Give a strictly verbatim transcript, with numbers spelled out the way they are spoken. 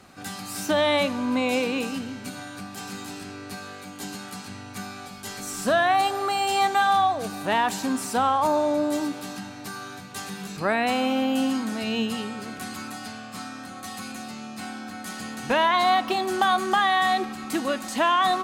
Sing me, sing me an old-fashioned song. Bring me back in my mind to a time